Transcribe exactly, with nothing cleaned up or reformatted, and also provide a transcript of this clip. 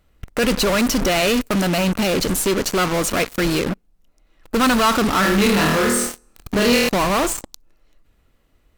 Go to Join Today from the main page and see which level is right for you. We want to welcome our new members, Lydia Quarles,